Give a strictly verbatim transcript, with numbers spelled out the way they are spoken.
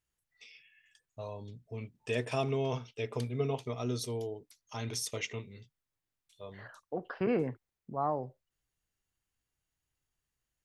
Ähm, und der kam nur, der kommt immer noch nur alle so ein bis zwei Stunden. Ähm, Okay, wow.